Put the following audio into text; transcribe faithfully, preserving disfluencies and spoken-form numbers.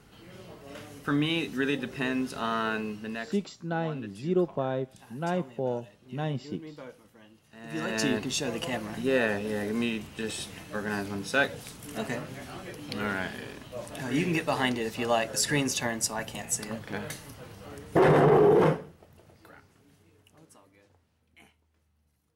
For me, it really depends on the next six nine zero five nine four nine six. If you like to, you can show the camera. Yeah, yeah. Let me just organize one sec. Okay. All right. Oh, you can get behind it if you like. The screen's turned, so I can't see it. Okay.